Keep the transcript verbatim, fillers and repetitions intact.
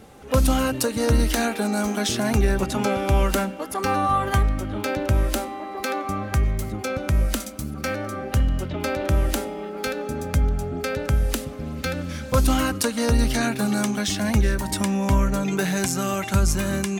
با تو حتی گریه کردنم قشنگه، با تو مردن، با تو مردن. با تو حتی گریه کردنم قشنگه، با تو مردن به هزار تا زنده.